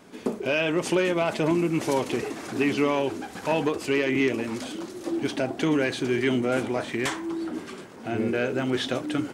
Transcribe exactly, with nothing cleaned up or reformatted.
Uh, roughly about one hundred and forty. These are all, all but three are yearlings. Just had two races of young birds last year, and uh, then we stopped them.